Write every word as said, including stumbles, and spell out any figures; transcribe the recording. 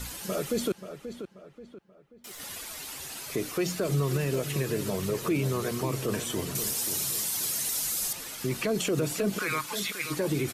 Ma questo, ma questo, ma questo, ma questo... che questa non è la fine del mondo, qui non è morto nessuno. Il calcio dà sempre la possibilità di